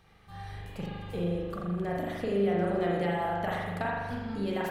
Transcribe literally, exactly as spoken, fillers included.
eh, con una tragedia, ¿no? Una mirada trágica, uh-huh. y el